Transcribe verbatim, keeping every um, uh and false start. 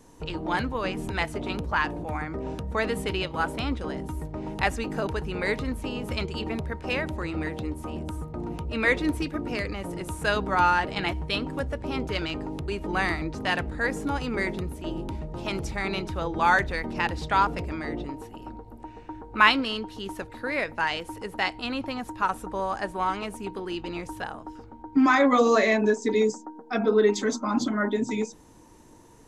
a one-voice messaging platform for the City of Los Angeles as we cope with emergencies and even prepare for emergencies. Emergency preparedness is so broad, and I think with the pandemic, we've learned that a personal emergency can turn into a larger catastrophic emergency. My main piece of career advice is that anything is possible as long as you believe in yourself. My role in the city's ability to respond to emergencies